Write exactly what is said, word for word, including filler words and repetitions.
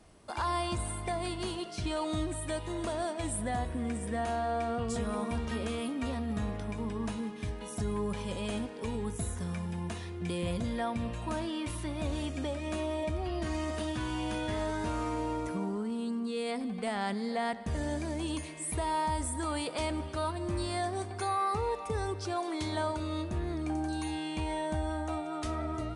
Ai xây trong giấc mơ dạt dào cho thế nhân thôi, dù hết u sầu để lòng quay về bên yêu. Thôi nhé Đà Lạt ơi, xa rồi em có nhớ có thương trong lòng